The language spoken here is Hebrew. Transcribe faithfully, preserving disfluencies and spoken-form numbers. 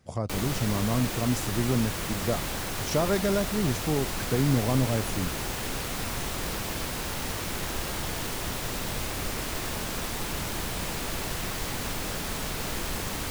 תלוי שהמאמר נקרא מסביב לנקודה. אפשר רגע להקריא? יש פה קטעים נורא נורא יפים.